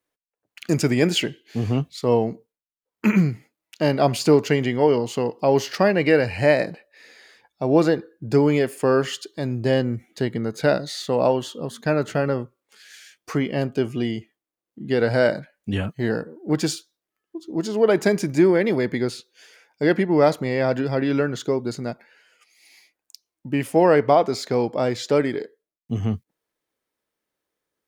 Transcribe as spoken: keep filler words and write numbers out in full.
into the industry. Mm-hmm. So, and I'm still changing oil. So I was trying to get ahead. I wasn't doing it first and then taking the test. So I was I was kind of trying to preemptively get ahead yeah. here, which is which is what I tend to do anyway, because I get people who ask me, hey, how do, how do you learn the scope, this and that? Before I bought the scope, I studied it. Mm-hmm.